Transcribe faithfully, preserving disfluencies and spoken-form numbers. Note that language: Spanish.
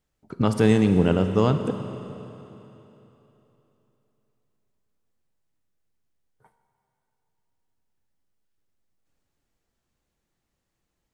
¿No has tenido ninguna de las dos antes?